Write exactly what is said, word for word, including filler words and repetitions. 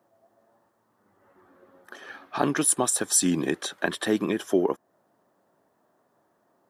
Hundreds must have seen it and taken it for a